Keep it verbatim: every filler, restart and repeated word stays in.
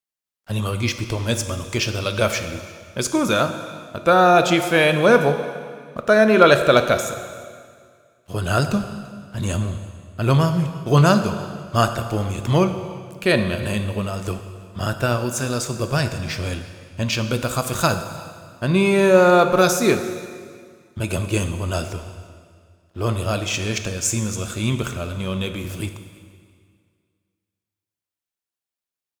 אני מרגיש פתאום אצבע נוקשת על הגב שלי. אסקוזה, אתה צ'יף נואבו. מתי אני ללכת על הקאסה? רונלדו? אני אמור. אני לא מאמין. רונלדו, מה אתה פה מאתמול? כן, מעניין רונלדו. מה אתה רוצה לעשות בבית, אני שואל? אין שם בטח אף אחד. אני ברסיר. מגמגם, רונלדו. לא נראה לי שיש טייסים אזרחיים בכלל, אני עונה בעברית.